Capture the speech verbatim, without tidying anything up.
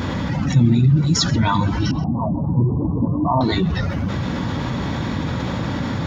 The moon is brown with olive.